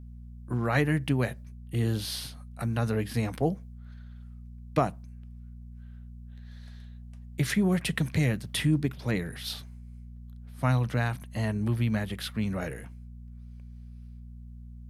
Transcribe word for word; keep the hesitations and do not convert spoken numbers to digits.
Rider Duet is another example. But if you were to compare the two big players, Final Draft and Movie Magic Screenwriter,